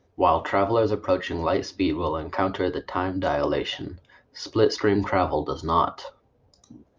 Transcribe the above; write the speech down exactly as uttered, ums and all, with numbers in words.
While travelers approaching light speed will encounter the time dilation, split-stream travel does not.